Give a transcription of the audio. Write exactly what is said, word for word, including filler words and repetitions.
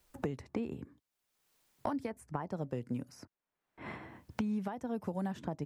bild punkt de. Und jetzt weitere Bild News. Die weitere Corona-Strategie